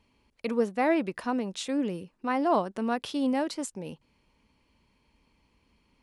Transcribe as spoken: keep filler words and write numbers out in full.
It was very becoming truly. My lord, the Marquis noticed me.